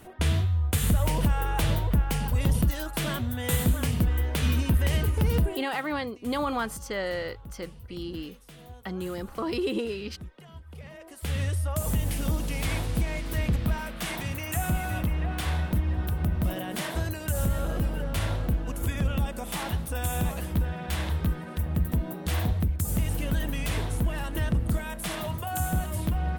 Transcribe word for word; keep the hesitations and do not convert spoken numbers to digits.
You know, everyone, no one wants to to be a new employee.